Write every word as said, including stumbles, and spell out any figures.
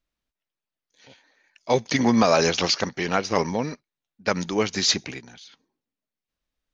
Ha obtingut medalles dels Campionats del món d'ambdues disciplines.